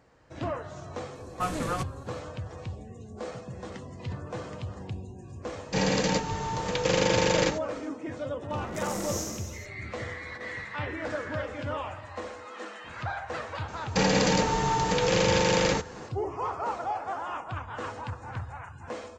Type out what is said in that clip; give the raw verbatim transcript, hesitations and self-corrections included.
Punch around. One of you kids on the block album. I hear they're breaking up.